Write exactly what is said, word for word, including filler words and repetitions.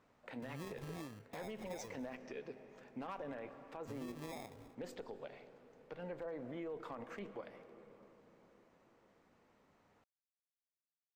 connected. Everything is connected, not in a fuzzy, mystical way, but in a very real, concrete way.